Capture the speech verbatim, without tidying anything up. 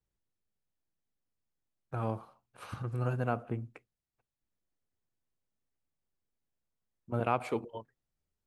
اه. نروح نلعب بينج. ما نلعبش قمار.